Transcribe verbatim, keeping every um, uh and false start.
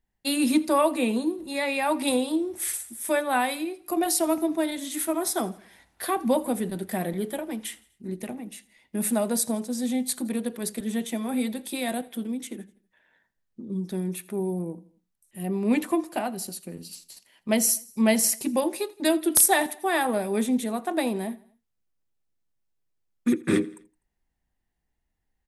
e irritou alguém, e aí alguém f- foi lá e começou uma campanha de difamação. Acabou com a vida do cara, literalmente. Literalmente. No final das contas, a gente descobriu depois que ele já tinha morrido que era tudo mentira. Então, tipo, é muito complicado essas coisas. Mas, mas que bom que deu tudo certo com ela. Hoje em dia ela tá bem, né?